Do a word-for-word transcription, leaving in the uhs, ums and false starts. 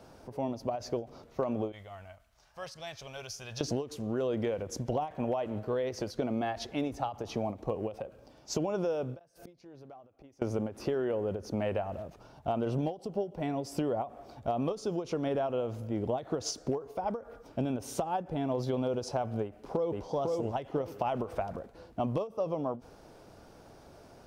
performance bicycle from Louis Garneau. First glance, you'll notice that it just looks really good. It's black and white and gray, so it's going to match any top that you want to put with it. So one of the best features about the piece is the material that it's made out of. Um, there's multiple panels throughout, uh, most of which are made out of the Lycra Sport fabric, and then the side panels you'll notice have the Pro Plus Lycra fiber fabric. Now both of them are